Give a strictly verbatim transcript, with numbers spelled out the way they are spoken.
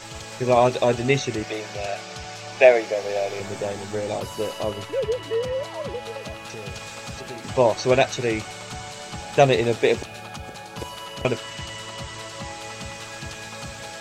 Because I'd, I'd initially been there very, very early in the game and realised that I was to, to beat the boss. So I'd actually done it in a bit of kind of